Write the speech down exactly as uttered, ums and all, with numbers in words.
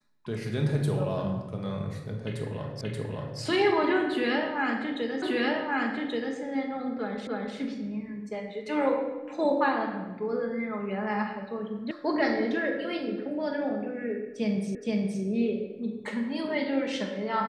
对，时间太久了，可能时间太久了，太久了。所以我就觉得嘛，就觉得觉得嘛，就觉得现在这种短短视频简直就是破坏了很多的那种原来好作品。就我感觉就是因为你通过这种就是剪辑剪辑，你肯定会就是省掉